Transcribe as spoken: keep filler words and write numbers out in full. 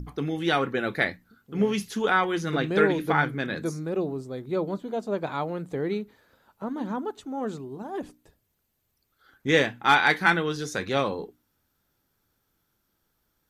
the movie, I would have been okay. The movie's two hours and the like middle, thirty-five the, minutes. The middle was like, yo, once we got to like an hour and thirty, I'm like, how much more is left? Yeah, I, I kind of was just like, yo,